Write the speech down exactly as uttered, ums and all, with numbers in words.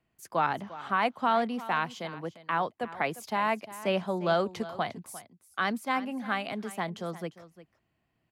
Squad, high quality fashion without the price tag. Say hello to Quince. I'm snagging high-end essentials like